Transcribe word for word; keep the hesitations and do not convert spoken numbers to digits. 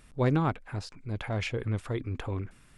"Why not?" asked Natasha in a frightened tone.